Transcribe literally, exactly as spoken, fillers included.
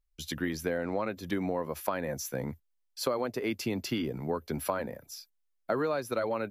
degrees there and wanted to do more of a finance thing, so I went to A T and T and worked in finance. I realized that I wanted